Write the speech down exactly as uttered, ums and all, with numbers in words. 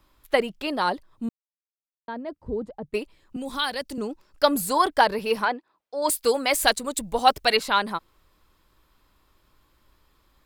ਤਰੀਕੇ ਨਾਲ ਵਿਗਿਆਨਕ ਖੋਜ ਅਤੇ ਮੁਹਾਰਤ ਨੂੰ ਕਮਜ਼ੋਰ ਕਰ ਰਹੇ ਹਨ, ਉਸ ਤੋਂ ਮੈਂ ਸੱਚਮੁੱਚ ਬਹੁਤ ਪਰੇਸ਼ਾਨ ਹਾਂ।